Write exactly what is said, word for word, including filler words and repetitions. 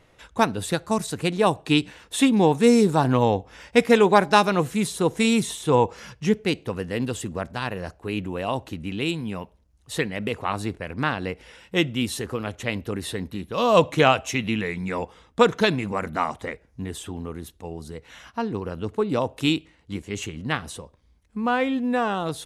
quando si accorse che gli occhi si muovevano e che lo guardavano fisso fisso. Geppetto, vedendosi guardare da quei due occhi di legno, se n'ebbe quasi per male e disse con accento risentito: «Occhiacci di legno, perché mi guardate?» Nessuno rispose. Allora, dopo gli occhi, gli fece il naso. «Ma il naso